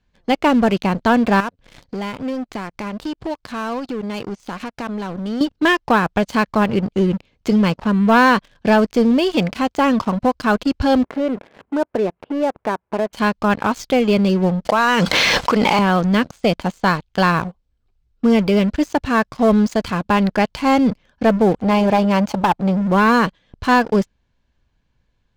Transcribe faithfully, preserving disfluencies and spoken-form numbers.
และการบริการต้อนรับและเนื่องจากการที่พวกเขาอยู่ในอุตสาหกรรมเหล่านี้มากกว่าประชากรอื่นๆจึงหมายความว่าเราจึงไม่เห็นค่าจ้างของพวกเขาที่เพิ่มขึ้นเมื่อเปรียบเทียบกับประชากรออสเตรเลียในวงกว้างคุณแอลนักเศรษฐศาสตร์กล่าวเมื่อเดือนพฤษภาคมสถาบันแกรแทนระบุในรายงานฉบับหนึ่งว่าภาคอุต